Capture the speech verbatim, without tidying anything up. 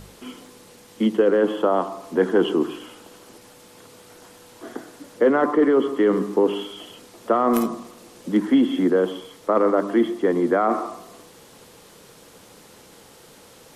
y Teresa de Jesús. En aquellos tiempos tan difíciles para la cristianidad,